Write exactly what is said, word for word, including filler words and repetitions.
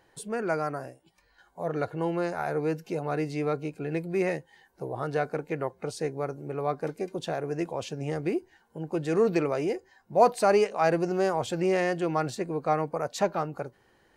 उसमें लगाना है। और लखनऊ में आयुर्वेद की हमारी जीवा की क्लिनिक भी है, तो वहाँ जा कर के डॉक्टर से एक बार मिलवा करके कुछ आयुर्वेदिक औषधियाँ भी उनको जरूर दिलवाइए। बहुत सारी आयुर्वेद में औषधियाँ हैं जो मानसिक विकारों पर अच्छा काम करती हैं।